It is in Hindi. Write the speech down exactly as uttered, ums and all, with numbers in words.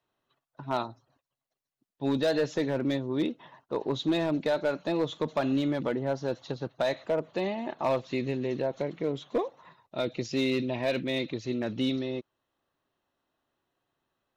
हाँ, पूजा जैसे घर में हुई तो उसमें हम क्या करते हैं, उसको पन्नी में बढ़िया से अच्छे से पैक करते हैं और सीधे ले जा करके उसको अ, किसी नहर में, किसी नदी में